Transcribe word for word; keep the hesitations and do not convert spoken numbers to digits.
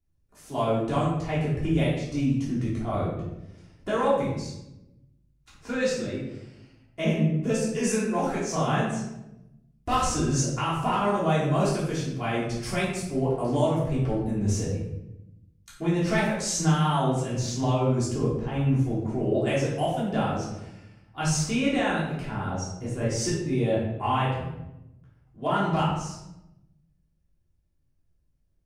flow don't take a PhD to decode. They're obvious. Firstly, and this isn't rocket science, buses are far and away the most efficient way to transport a lot of people in the city. When the traffic snarls and slows to a painful crawl, as it often does, I stare down at the cars as they sit there idling. One bus,